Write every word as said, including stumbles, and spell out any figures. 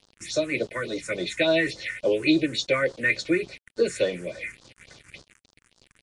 Sunny to partly sunny skies, and will even start next week the same way.